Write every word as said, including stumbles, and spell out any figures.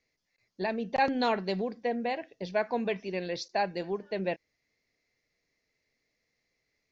La meitat nord de Württemberg es va convertir en l'estat de Württemberg.